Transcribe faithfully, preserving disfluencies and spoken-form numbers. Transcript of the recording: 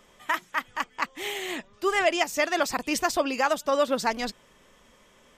Tú deberías ser de los artistas obligados todos los años